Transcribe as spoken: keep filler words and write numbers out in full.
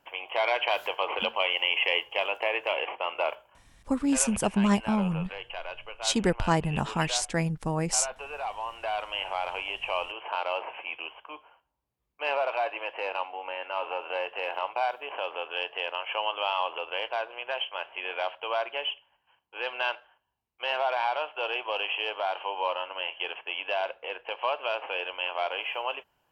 کراچ حد فاصله پایینه شهید کلانتری تا استاندارد. For reasons of my own, she replied in a harsh, strained voice. محور قدیم تهران بومه، آزادراه تهران پردیس، آزادراه تهران شمال و آزادراه قزمی دشت، مسیر رفت و برگشت. ضمناً محور هراس دارای بارش برف و باران و مه گرفتگی در ارتفاعات و سایر محورهای شمالی